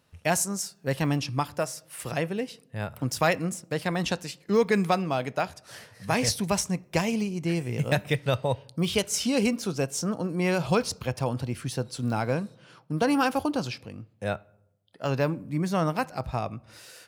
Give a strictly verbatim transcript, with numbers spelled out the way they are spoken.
Erstens, welcher Mensch macht das freiwillig? Ja. Und zweitens, welcher Mensch hat sich irgendwann mal gedacht, weißt ja. du, was eine geile Idee wäre? Ja, genau. Mich jetzt hier hinzusetzen und mir Holzbretter unter die Füße zu nageln und dann eben einfach runterzuspringen. Ja. Also der, die müssen noch ein Rad abhaben.